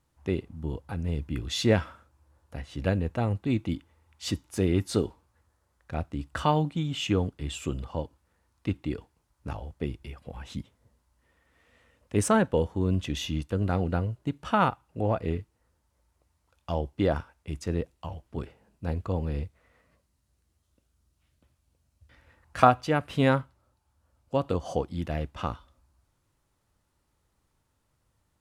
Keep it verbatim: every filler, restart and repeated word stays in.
得无安尼描写，但是咱会当对伫实际做，甲伫口语上会顺服，得到老爸的欢喜。第三个部分就是当人有人伫拍我的后壁的这个后背，咱讲的脚只偏，我就互伊来拍。